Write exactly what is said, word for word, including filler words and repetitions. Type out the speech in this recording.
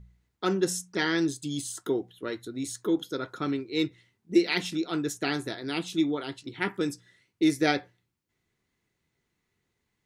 understands these scopes, right? So these scopes that are coming in, they actually understands that. And actually what actually happens is that